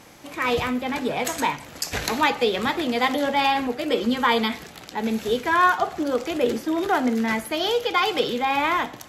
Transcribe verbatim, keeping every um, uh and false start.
cái khay ăn cho nó dễ các bạn. Ở ngoài tiệm thì người ta đưa ra một cái bị như vậy nè, là mình chỉ có úp ngược cái bị xuống rồi mình xé cái đáy bị ra.